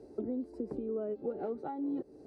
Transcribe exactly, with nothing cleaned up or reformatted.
to see like what else I need.